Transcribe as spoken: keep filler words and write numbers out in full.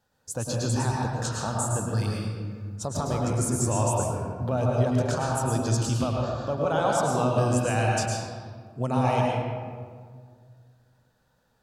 that you just have to constantly, sometimes it's exhausting, but you have to constantly just keep up. But what I also love is that when I